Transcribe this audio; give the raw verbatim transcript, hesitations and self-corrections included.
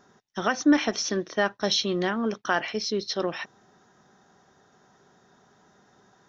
Ɣas ma ḥebsent tɛeqqacin-a, lqerḥ-is yettruḥ-as.